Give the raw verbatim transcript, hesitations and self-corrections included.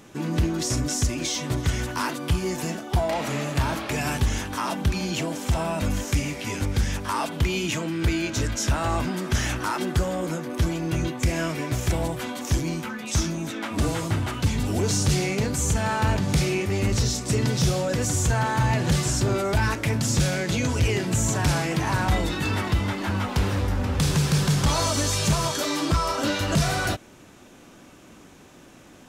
A new sensation, I give it all that I've got. I'll be your father figure, I'll be your Major Tom. I'm gonna bring you down in four, three, two, one. We'll stay inside, baby, just enjoy the silence, or I could turn you inside out. All this talk of modern love.